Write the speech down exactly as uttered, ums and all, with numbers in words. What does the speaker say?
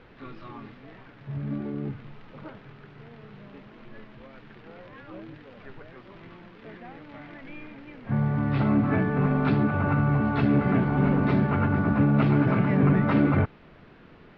Goes on.